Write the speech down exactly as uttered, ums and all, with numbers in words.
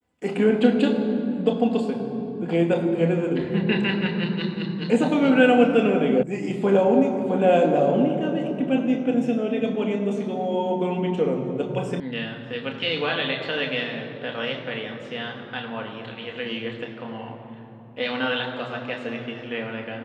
Escribo en Churchill dos punto c. Galletas de tres. Esa fue mi primera muerte en Noruega. Y fue la única, fue la, la única vez que perdí experiencia en Noruega muriendo así como con un bicho random. Después se... Ya, sí, porque igual el hecho de que perdí experiencia al morir y revivirte es como... Es una de las cosas que hace difícil de Noruega.